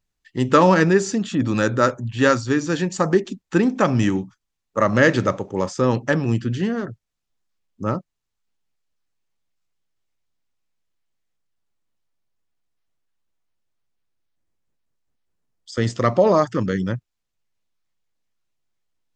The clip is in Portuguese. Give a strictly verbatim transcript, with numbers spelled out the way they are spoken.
Então, é nesse sentido, né? da- de às vezes a gente saber que trinta mil para a média da população é muito dinheiro, né? Sem extrapolar também, né?